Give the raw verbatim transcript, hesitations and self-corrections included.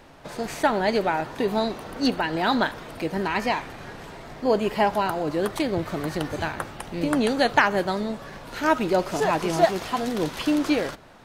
上来就把对方一板两板给他拿下，落地开花，我觉得这种可能性不大。嗯、丁宁在大赛当中，他比较可怕的地方就是他的那种拼劲儿。